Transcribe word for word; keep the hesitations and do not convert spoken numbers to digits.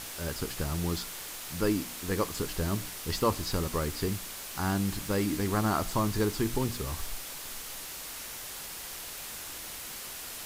uh, touchdown was they they got the touchdown, they started celebrating, and they, they ran out of time to get a two-pointer off.